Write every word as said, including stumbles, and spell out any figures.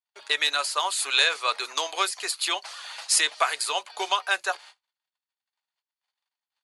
et menaçant soulève de nombreuses questions. C'est par exemple comment interpréter